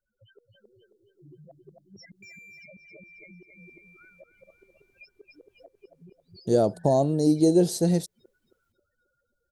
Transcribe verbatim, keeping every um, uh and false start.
Ya puanın iyi gelirse hepsi